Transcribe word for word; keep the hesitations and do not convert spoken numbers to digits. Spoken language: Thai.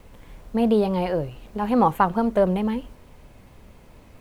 ไม่ดียังไงเอ่ยเล่าให้หมอฟังเพิ่มเติมได้ไหม